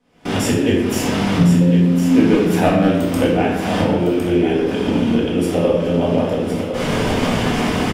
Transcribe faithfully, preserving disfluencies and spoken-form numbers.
سلكت سلكت تقدر تتحمل تبعث أو النسخة مرات النسخة